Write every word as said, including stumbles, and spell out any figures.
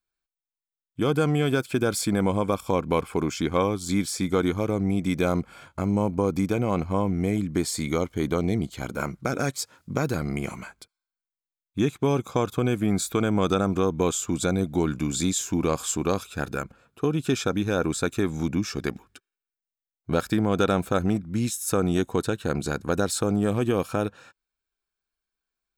یادم میآید که در سینماها و خاربار فروشی‌ها زیر سیگاری‌ها را می‌دیدم، اما با دیدن آنها میل به سیگار پیدا نمی‌کردم. برعکس بدم می‌آمد. یک بار کارتون وینستون مادرم را با سوزن گلدوزی سوراخ سوراخ کردم، طوری که شبیه عروسک وودو شده بود. وقتی مادرم فهمید بیست ثانیه کتکم زد و در ثانیه‌های آخر